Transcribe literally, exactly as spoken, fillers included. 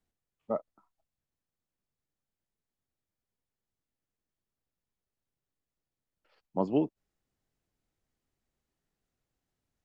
لا. مظبوط.